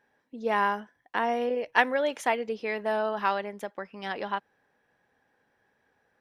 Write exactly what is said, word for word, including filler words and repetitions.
Yeah. I I'm really excited to hear though how it ends up working out. You'll have